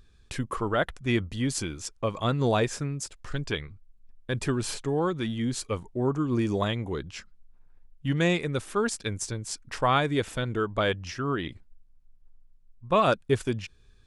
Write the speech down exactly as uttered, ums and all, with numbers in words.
to correct the abuses of unlicensed printing, and to restore the use of orderly language. You may, in the first instance, try the offender by a jury. But if the